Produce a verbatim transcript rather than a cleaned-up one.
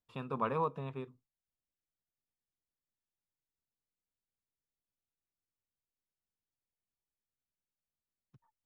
खेन तो बड़े होते हैं फिर।